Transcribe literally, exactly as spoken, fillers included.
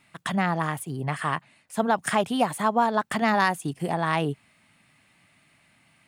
ลัคนาราศีนะคะสำหรับใครที่อยากทราบว่าลัคนาราศีคืออะไร